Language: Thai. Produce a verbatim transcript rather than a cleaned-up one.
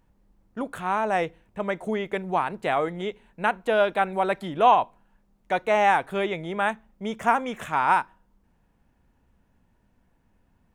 ลูกค้าอะไรทำไมคุยกันหวานแจ๋วอย่างนี้นัดเจอกันวันละกี่รอบกะแกเคยอย่างนี้ไหมมีค้ามีขา